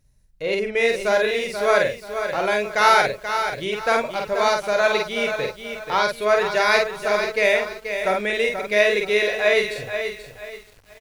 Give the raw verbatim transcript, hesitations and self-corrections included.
एहिमे सरलि स्वर, अलंकार, गीतम अथवा सरल गीत आ स्वर जाति सबकेँ सम्मिलित कयल गेल अछि।